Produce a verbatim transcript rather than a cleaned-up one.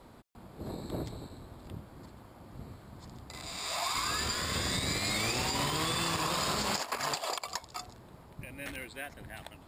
And then there's that that happened.